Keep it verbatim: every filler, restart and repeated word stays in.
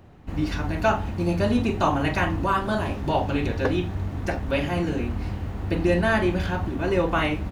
ดีครับงั้นก็ยังไงก็รีบติดต่อมาแล้วกันว่างเมื่อไหร่บอกมาเลยเดี๋ยวจะรีบจัดไว้ให้เลยเป็นเดือนหน้าดีไหมครับหรือว่าเร็วไป